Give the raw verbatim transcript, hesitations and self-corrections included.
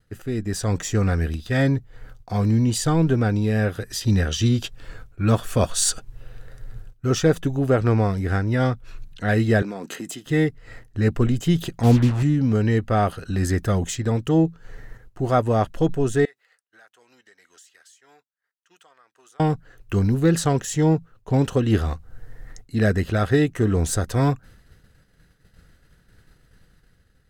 L'effet des sanctions américaines en unissant de manière synergique leurs forces. Le chef du gouvernement iranien a également critiqué les politiques ambiguës menées par les États occidentaux pour avoir proposé la tenue des négociations tout en imposant de nouvelles sanctions contre l'Iran. Il a déclaré que l'on s'attend